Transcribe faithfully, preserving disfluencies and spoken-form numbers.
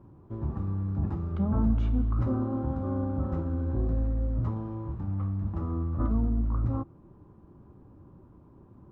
Don't you cry, don't cry.